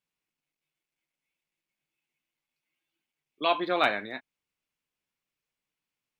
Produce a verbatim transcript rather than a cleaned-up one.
รอบที่เท่าไรอันเนี้ย?